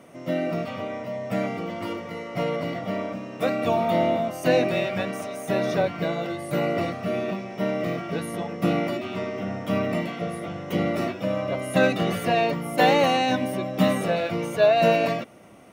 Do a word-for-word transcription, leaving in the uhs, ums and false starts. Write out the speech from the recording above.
Peut-on s'aimer même si c'est chacun de son côté, de son côté, de son côté? Car ceux qui s'aiment s'aiment, ceux qui s'aiment s'aiment.